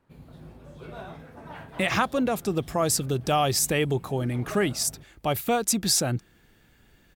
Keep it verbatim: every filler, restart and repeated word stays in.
It happened after the price of the D A I stablecoin increased by thirty percent.